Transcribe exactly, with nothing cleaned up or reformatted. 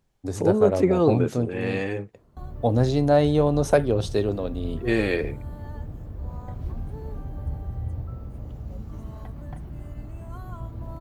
です。そんなだからもう違うんです本当にね。同じ内容の作業をしてるのに、ええ。